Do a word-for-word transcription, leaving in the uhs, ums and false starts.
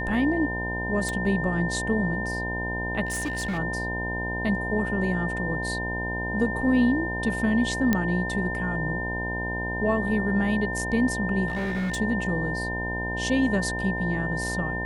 Payment was to be by instalments at six months and quarterly afterwards. The Queen to furnish the money to the Cardinal, while he remained ostensibly holding to the jewellers, she thus keeping out of sight.